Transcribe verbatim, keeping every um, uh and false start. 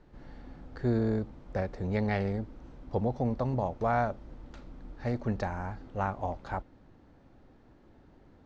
คือแต่ถึงยังไงผมก็คงต้องบอกว่าให้คุณจ๋าลาออกครับ